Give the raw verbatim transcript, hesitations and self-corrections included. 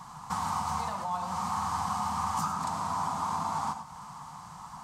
It's been a while.